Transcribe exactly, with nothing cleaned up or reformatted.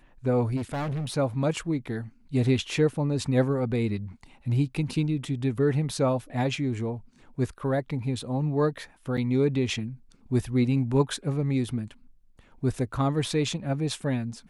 Though he found himself much weaker, yet his cheerfulness never abated, and he continued to divert himself, as usual, with correcting his own works for a new edition, with reading books of amusement, with the conversation of his friends,